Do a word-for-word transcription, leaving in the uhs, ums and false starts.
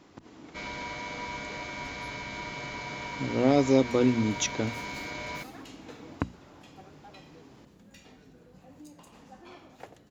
Раза больничка.